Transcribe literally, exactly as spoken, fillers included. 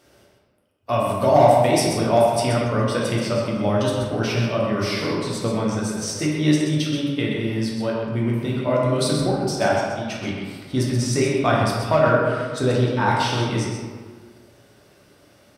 of golf, basically off the tee on approach, that takes up the largest portion of your strokes. It's the ones that's the stickiest each week. It is what we would think are the most important stats each week. He has been saved by his putter so that he actually is